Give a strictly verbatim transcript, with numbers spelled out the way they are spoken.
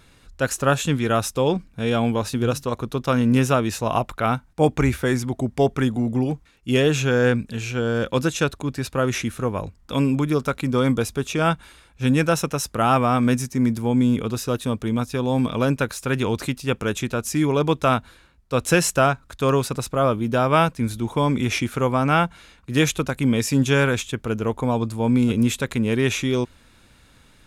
tak strašne vyrastol. Hej, a on vlastne vyrastol ako totálne nezávislá apka popri Facebooku, popri Google, je, že, že od začiatku tie správy šifroval. On budil taký dojem bezpečia, že nedá sa tá správa medzi tými dvomi odosielateľom a prijímateľom len tak v strede odchytiť a prečítať si ju, lebo tá tá cesta, ktorou sa tá správa vydáva tým vzduchom, je šifrovaná, kdežto taký messenger ešte pred rokom alebo dvomi nič také neriešil.